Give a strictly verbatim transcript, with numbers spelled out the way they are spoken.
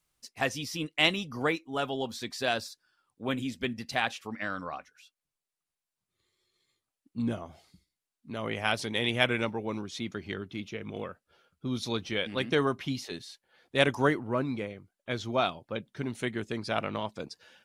Has he seen any great level of success when he's been detached from Aaron Rodgers? No. No, he hasn't. And he had a number one receiver here, D J Moore, who's legit. Mm-hmm. Like, there were pieces. They had a great run game as well, but couldn't figure things out on offense.